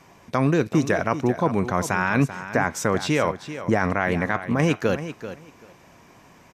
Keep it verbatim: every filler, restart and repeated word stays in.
ต้องเลือกที่จะรับรู้ข้อมูลข่าวสารจากโซเชียลอย่างไรนะครับไม่ให้เกิด